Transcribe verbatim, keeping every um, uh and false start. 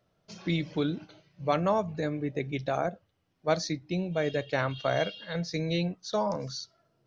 People, one of them with a guitar, were sitting by the campfire and singing songs.